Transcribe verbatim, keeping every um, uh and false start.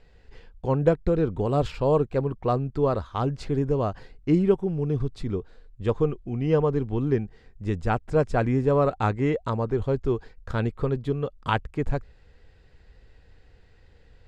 কন্ডাক্টরের গলার স্বর কেমন ক্লান্ত আর হাল ছেড়ে দেওয়া এইরকম মনে হচ্ছিল যখন উনি আমাদের বললেন যে যাত্রা চালিয়ে যাওয়ার আগে আমাদের হয়তো খানিকক্ষণের জন্য আটকে থাক।